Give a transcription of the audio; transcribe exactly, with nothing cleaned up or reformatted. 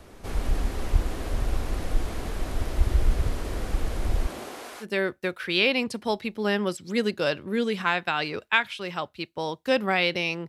That they're they're creating to pull people in was really good, really high value, actually help people, good writing,